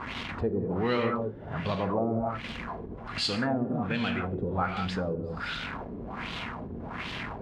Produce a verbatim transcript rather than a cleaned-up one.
take over the world, and blah, blah, blah. So now they might be able to lock themselves